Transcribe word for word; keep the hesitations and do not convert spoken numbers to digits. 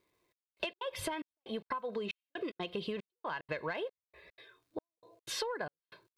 It makes sense that you probably shouldn't make a huge deal out of it, right? Well, sort of.